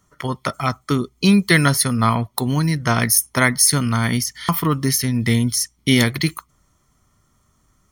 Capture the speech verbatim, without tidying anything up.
Potato Internacional, comunidades tradicionais, afrodescendentes e agricultura.